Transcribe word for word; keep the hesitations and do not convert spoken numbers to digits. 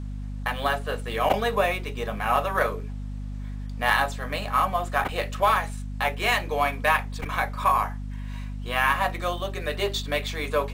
unless it's the only way to get them out of the road. Now, as for me, I almost got hit twice, again going back to my car. Yeah, I had to go look in the ditch to make sure he's okay.